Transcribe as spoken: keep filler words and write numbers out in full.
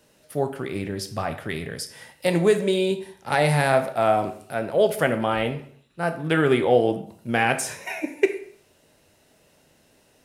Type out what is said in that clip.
for creators by creators. And with me, I have um, an old friend of mine, not literally old, Matt.